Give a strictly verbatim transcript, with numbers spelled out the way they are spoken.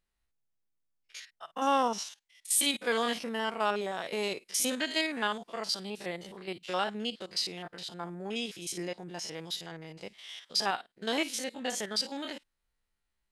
Ah, sí, perdón, es que me da rabia. Eh, siempre terminamos por razones diferentes, porque yo admito que soy una persona muy difícil de complacer emocionalmente. O sea, no es difícil de complacer, no sé cómo